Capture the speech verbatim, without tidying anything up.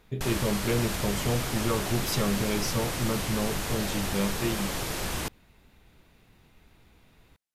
est en pleine expansion, plusieurs groupes s'y intéressant maintenant dans divers pays.